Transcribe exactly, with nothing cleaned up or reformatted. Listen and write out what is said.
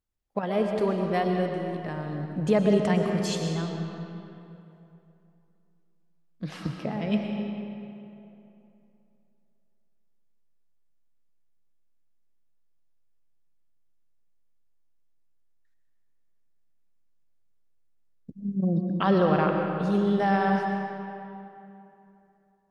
Qual è il tuo livello di, ehm, di abilità in cucina? Ok. Mm, Allora, il,